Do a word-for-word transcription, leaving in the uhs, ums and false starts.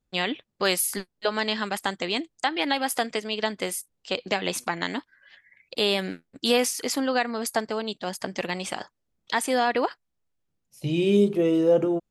español, pues lo manejan bastante bien. También hay bastantes migrantes que, de habla hispana, ¿no? Em, y es, es un lugar muy bastante bonito, bastante organizado. ¿Has ido a Aruba? Sí, yo he ido a Aruba